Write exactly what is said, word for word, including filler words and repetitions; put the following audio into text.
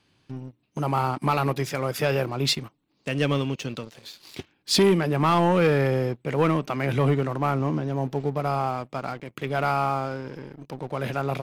una ma- mala noticia, lo decía ayer, malísima. ¿Te han llamado mucho entonces? Sí, me han llamado, eh, pero bueno, también es lógico y normal, ¿no? Me han llamado un poco para, para que explicara eh, un poco cuáles eran las